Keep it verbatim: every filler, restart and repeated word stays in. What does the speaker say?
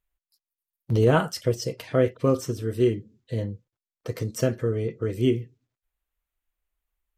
The art critic Harry Quilter's review in "The Contemporary Review".